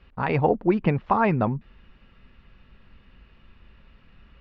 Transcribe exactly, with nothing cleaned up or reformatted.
I hope we can find them.